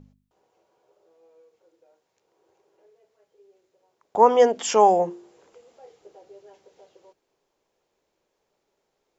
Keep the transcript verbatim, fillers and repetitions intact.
коммент шоу